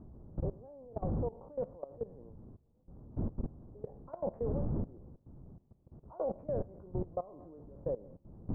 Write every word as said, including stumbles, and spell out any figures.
It's laying it out so clear for us, isn't it? I don't care what you do. I don't care if you can move mountains with your faith.